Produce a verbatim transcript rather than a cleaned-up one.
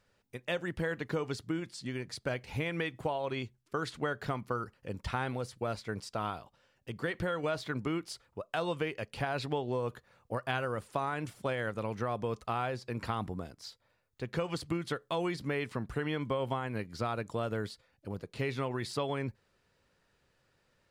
In every pair of Tecovas boots, you can expect handmade quality, first wear comfort, and timeless Western style. A great pair of Western boots will elevate a casual look or add a refined flair that'll draw both eyes and compliments. Tecovas boots are always made from premium bovine and exotic leathers, and with occasional resoling,